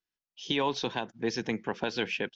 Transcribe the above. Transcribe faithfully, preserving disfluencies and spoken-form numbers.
He also had visiting professorships.